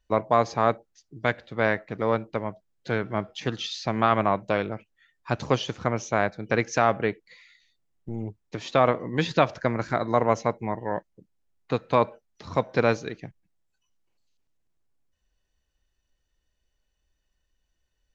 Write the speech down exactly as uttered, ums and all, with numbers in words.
الأربع ساعات باك تو باك، اللي هو أنت ما بت... ما بتشيلش السماعة من على الدايلر، هتخش في خمس ساعات وأنت ليك ساعة بريك. مم. أنت مش هتعرف مش هتعرف تكمل خ... الأربع ساعات مرة، تط- خبط لزق كده.